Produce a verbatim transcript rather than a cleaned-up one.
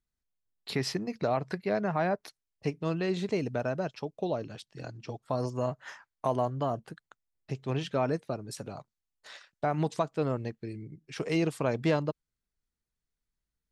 Kesinlikle artık yani hayat teknolojiyle beraber çok kolaylaştı. Yani çok fazla alanda artık teknolojik alet var mesela. Ben mutfaktan örnek vereyim. Şu Airfryer bir anda